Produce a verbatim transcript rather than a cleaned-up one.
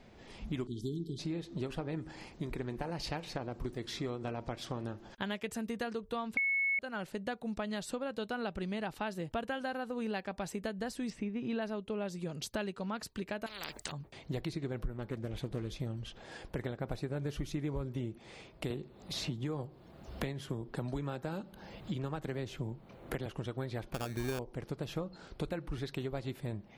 I el que es diu que sí és, ja ho sabem, incrementar la xarxa de protecció de la persona. En aquest sentit, el doctor enfoca en el fet d'acompanyar sobretot en la primera fase, per tal de reduir la capacitat de suïcidi i les autolesions, tal i com ha explicat en l'acte. I aquí sí que ve el problema aquest de les autolesions, perquè la capacitat de suïcidi vol dir que si jo penso que em vull matar i no m'atreveixo per les conseqüències, per al dolor, per tot això, tot el procés que jo vagi fent